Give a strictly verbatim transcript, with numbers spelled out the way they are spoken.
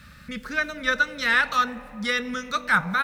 มีเพื่อนต้องเยอะต้องแยะตอนเย็นมึงก็กลับบ้าน